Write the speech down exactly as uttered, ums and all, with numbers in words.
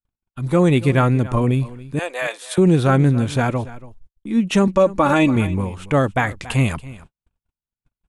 I'm going to get on the pony, then as soon as I'm in the saddle, you jump up behind me and we'll start back to camp.